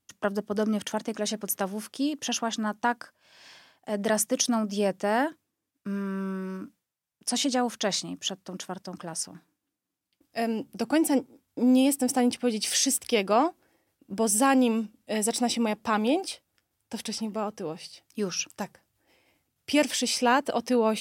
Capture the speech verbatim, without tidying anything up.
prawdopodobnie w czwartej klasie podstawówki, przeszłaś na tak drastyczną dietę. Co się działo wcześniej, przed tą czwartą klasą? Do końca nie jestem w stanie ci powiedzieć wszystkiego, bo zanim zaczyna się moja pamięć, to wcześniej była otyłość. Już? Tak. Pierwszy ślad